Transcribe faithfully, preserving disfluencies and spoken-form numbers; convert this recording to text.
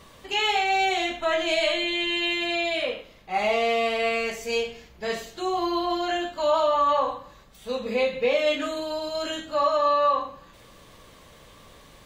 के पड़े ऐसे दस्तूर को सुबह बेनूर को